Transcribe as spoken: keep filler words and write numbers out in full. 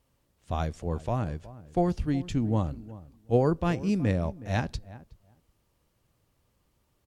five four five, four three two one, or by email at